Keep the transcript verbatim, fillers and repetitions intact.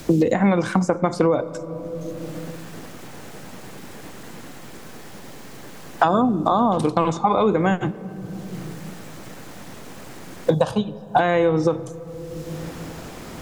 اللي احنا الخمسه في نفس الوقت. اه اه دول كانوا اصحاب قوي كمان. الدخيل، ايوه بالظبط.